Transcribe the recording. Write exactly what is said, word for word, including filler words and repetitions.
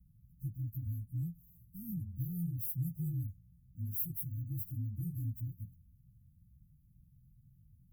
People to help me. I am dying sneaking, and the six of us in the building to